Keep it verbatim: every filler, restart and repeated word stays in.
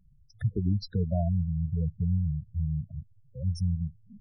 a couple weeks go by and I go up there and, and I was in